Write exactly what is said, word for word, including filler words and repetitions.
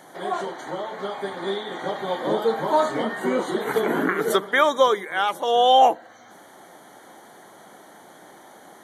It's a field goal, you asshole!